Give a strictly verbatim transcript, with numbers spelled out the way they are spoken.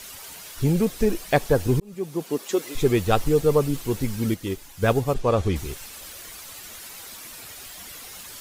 হিন্দুত্বের একটা গ্রহণযোগ্য প্রচ্ছদ হিসেবে জাতীয়তাবাদী প্রতীকগুলিকে ব্যবহার করা হইবে।